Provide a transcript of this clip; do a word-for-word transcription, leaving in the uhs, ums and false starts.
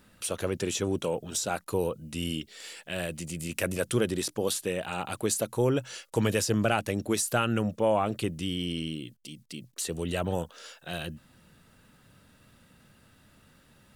So che avete ricevuto un sacco di, eh, di, di, di candidature, di risposte a, a questa call. Come ti è sembrata in quest'anno un po' anche di, di, di se vogliamo, eh,